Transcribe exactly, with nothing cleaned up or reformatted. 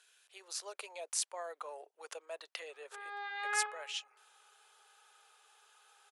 He was looking at Spargo with a meditative expression.